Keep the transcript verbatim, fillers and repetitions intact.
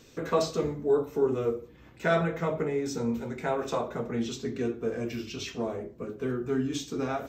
Custom work for the cabinet companies and, and the countertop companies just to get the edges just right, but they're they're used to that.